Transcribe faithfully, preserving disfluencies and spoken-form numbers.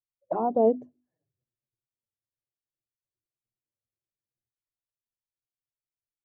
Arbeit.